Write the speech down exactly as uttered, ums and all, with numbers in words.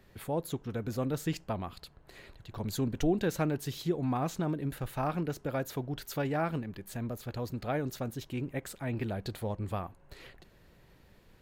bevorzugt oder besonders sichtbar macht. Die Kommission betonte, es handelt sich hier um Maßnahmen im Verfahren, das bereits vor gut zwei Jahren im Dezember zweitausenddreiundzwanzig gegen X eingeleitet worden war.